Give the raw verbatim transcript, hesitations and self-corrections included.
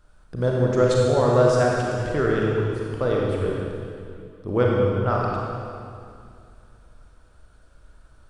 The men were dressed more or less after the period in which the play was written. The women were not.